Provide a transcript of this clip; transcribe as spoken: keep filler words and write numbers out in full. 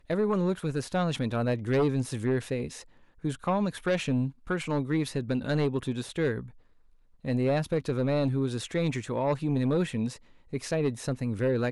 Everyone looked with astonishment on that grave and severe face, whose calm expression personal griefs had been unable to disturb, and the aspect of a man who was a stranger to all human emotions excited something very like